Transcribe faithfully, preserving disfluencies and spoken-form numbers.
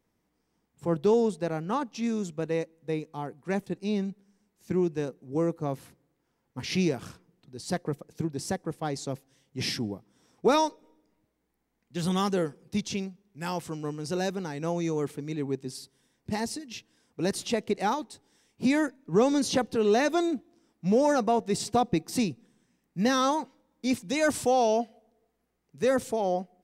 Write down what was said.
For those that are not Jews, but they, they are grafted in through the work of Mashiach, the sacrifice, through the sacrifice of Yeshua. Well, there's another teaching now from Romans eleven. I know you are familiar with this passage, but let's check it out. Here, Romans chapter eleven, more about this topic. See, now, if therefore, therefore,